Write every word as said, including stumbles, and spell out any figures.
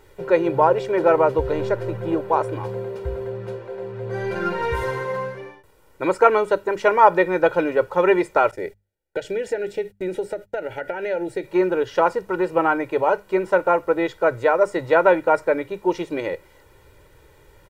कहीं बारिश में गरबा तो कहीं शक्ति की उपासना। नमस्कार, मैं हूं सत्यम शर्मा, आप देख रहे हैं दखल न्यूज। अब खबरें विस्तार से। कश्मीर से अनुच्छेद तीन सौ सत्तर हटाने और उसे केंद्र शासित प्रदेश बनाने के बाद केंद्र सरकार प्रदेश का ज्यादा से ज्यादा विकास करने की कोशिश में है।